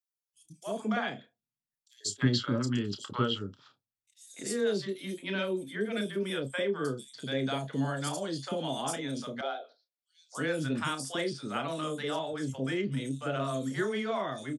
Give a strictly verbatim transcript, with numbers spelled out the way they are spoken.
Welcome back. Thanks for having me. It's a pleasure. It is. It, you, you know, you're going to do me a favor today, Doctor Martin. I always tell my audience I've got friends in high places. I don't know if they always believe me, but um, here we are. We